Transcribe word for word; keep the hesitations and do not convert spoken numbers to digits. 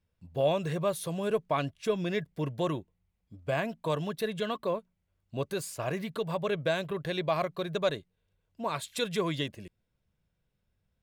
ବନ୍ଦ ହେବା ସମୟର ପାଞ୍ଚ ମିନିଟ୍ ପୂର୍ବରୁ ବ୍ୟାଙ୍କ କର୍ମଚାରୀ ଜଣକ ମୋତେ ଶାରୀରିକ ଭାବରେ ବ୍ୟାଙ୍କରୁ ଠେଲି ବାହାର କରିଦେବାରେ ମୁଁ ଆଶ୍ଚର୍ଯ୍ୟ ହୋଇଯାଇଥିଲି।